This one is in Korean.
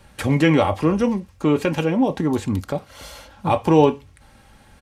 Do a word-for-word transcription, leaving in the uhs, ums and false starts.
경쟁력 앞으로는 좀 그 센터장님은 어떻게 보십니까? 음. 앞으로